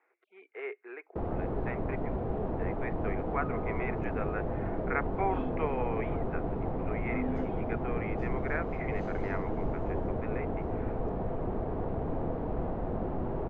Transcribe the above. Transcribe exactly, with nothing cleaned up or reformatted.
e le culle sempre più corte. Questo è il quadro che emerge dal rapporto Istat diffuso ieri sugli indicatori demografici. Ne parliamo con Francesco Belletti.